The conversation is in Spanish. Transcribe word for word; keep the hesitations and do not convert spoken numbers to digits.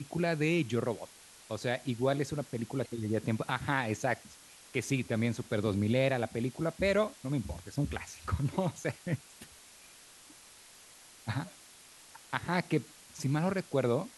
película de Yo Robot. O sea, igual es una película que lleva tiempo. Ajá, exacto. Que sí, también super dos mil era la película, pero no me importa, es un clásico, ¿no? O sea, ajá, ajá, que si mal no recuerdo,